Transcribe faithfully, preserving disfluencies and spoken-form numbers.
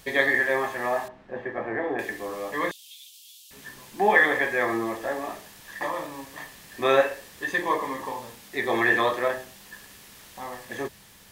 Mitäkin se teemassa saa? Essikassa se on essikorolla. Vuodella se teemassa nuosta, ei vaan. Mais... Et c'est quoi comme cornet? Et comme les autres, là? Ah ouais.